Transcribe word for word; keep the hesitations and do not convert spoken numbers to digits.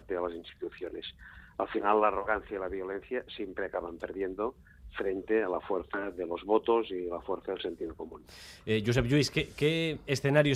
de las instituciones. Al final la arrogancia y la violencia siempre acaban perdiendo frente a la fuerza de los votos y la fuerza del sentido común. Eh, Josep Lluís, ¿qué, qué escenarios